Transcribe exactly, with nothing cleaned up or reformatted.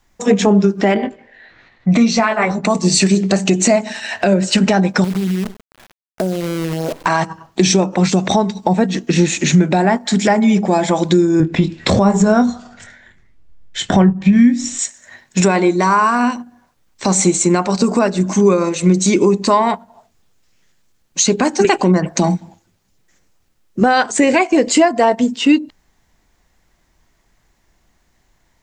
une chambre d'hôtel. Déjà, à l'aéroport de Zurich, parce que tu sais, euh, si on regarde les coordonnées, euh, à, je dois, je dois prendre, en fait, je, je, je me balade toute la nuit, quoi, genre depuis trois heures, je prends le bus, je dois aller là, enfin, c'est, c'est n'importe quoi, du coup, euh, je me dis autant, je sais pas, toi, t'as combien de temps? Ben, c'est vrai que tu as d'habitude